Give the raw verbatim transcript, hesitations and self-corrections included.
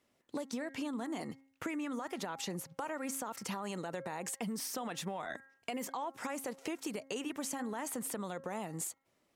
Like European linen, premium luggage options, buttery soft Italian leather bags, and so much more. And is all priced at fifty to eighty percent less than similar brands.